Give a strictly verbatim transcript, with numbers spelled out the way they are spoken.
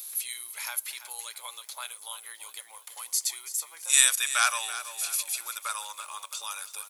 if you have people like on the planet longer, you'll get more points too and stuff like that. Yeah, if they battle, if, if you win the battle on the on the planet, then